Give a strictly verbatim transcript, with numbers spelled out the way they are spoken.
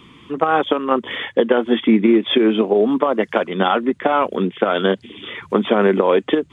war, sondern äh, dass sich die Diözese Rom war, der Kardinalvikar und seine und seine Leute